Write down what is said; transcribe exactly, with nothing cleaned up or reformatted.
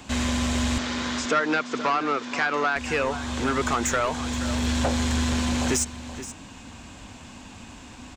Starting up the bottom of Cadillac Hill, Rubicon Trail. This